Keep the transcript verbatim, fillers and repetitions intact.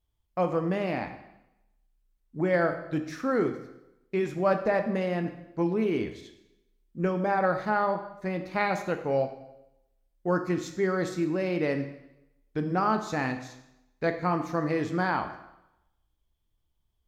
of a man, where the truth is what that man believes, no matter how fantastical or conspiracy-laden the nonsense that comes from his mouth.